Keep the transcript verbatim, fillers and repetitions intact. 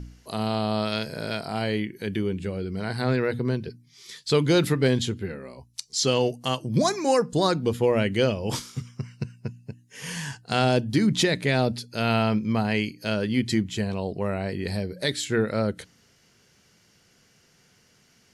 uh, I, I do enjoy them, and I highly recommend it. So good for Ben Shapiro. So uh, one more plug before I go. Uh, do check out um, my uh, YouTube channel where I have extra uh,